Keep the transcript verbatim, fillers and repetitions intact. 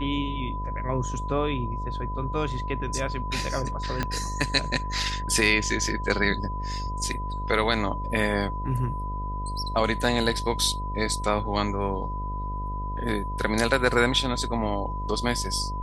y te pega un susto y dices, soy tonto, si es que tendría siempre que haber pasado el tema. Sí, sí, sí, terrible. Sí, pero bueno, eh, uh-huh. ahorita en el Xbox he estado jugando, eh, terminé el Red Dead Redemption hace como dos meses.